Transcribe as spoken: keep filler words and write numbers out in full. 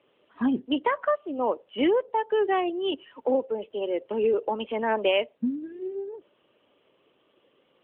はい、三鷹市の住宅街にオープンしているというお店なんです。うーん